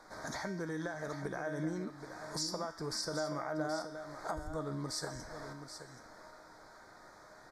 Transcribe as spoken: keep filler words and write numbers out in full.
الحمد لله رب العالمين، والصلاة والسلام على أفضل المرسلين.